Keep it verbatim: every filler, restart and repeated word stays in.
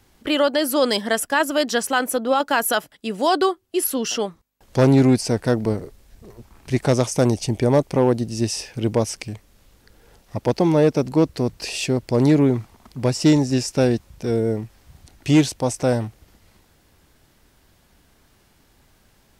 природной зоны, рассказывает Жаслан Садуакасов. И воду, и сушу. Планируется как бы при Казахстане чемпионат проводить здесь рыбацкий. А потом на этот год вот еще планируем бассейн здесь ставить, э, пирс поставим.